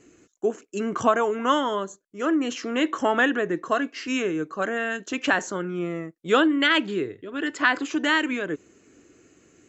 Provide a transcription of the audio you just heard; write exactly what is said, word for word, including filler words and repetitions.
گفت این کار اوناست یا نشونه کامل بده کار کیه یا کار چه کسانیه یا نگه یا بره تحتشو در بیاره.